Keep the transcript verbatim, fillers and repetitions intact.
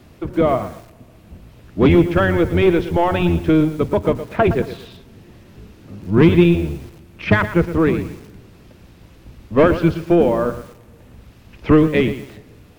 of God. Will you turn with me this morning to the book of Titus, reading chapter three, verses four through eight.